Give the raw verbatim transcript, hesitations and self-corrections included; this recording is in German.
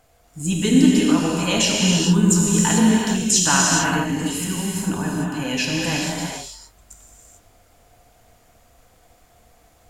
Sie bindet die Europäische Union sowie alle Mitgliedstaaten bei der Durchführung von europäischem Recht.